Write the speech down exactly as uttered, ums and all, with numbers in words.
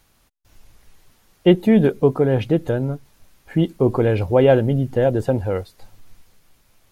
Études au collège d'Eton, puis au collège royal militaire de Sandhurst.